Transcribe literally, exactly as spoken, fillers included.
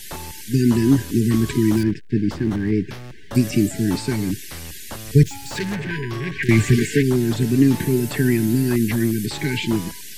London, November twenty-ninth to December eighth, eighteen forty-seven, which signified a victory for the followers of the new proletarian line during the discussion of